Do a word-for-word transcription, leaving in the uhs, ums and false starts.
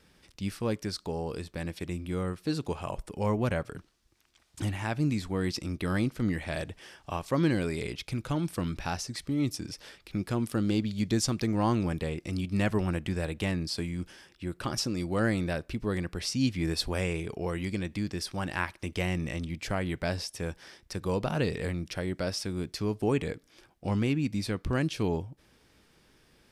Do you feel like this goal is benefiting your physical health or whatever? And having these worries ingrained from your head uh, from an early age can come from past experiences, can come from maybe you did something wrong one day and you'd never want to do that again. So you, you're constantly worrying that people are going to perceive you this way, or you're going to do this one act again, and you try your best to, to go about it and try your best to, to avoid it. Or maybe these are parental